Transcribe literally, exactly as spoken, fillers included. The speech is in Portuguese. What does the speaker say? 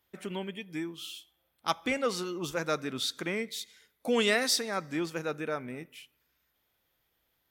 o nome de Deus. Apenas os verdadeiros crentes conhecem a Deus verdadeiramente.